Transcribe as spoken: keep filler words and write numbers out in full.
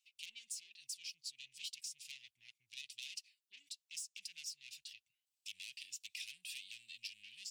Canyon zählt inzwischen zu den wichtigsten Fahrradmarken weltweit und ist international vertreten. Die Marke ist bekannt für ihren Ingenieurs-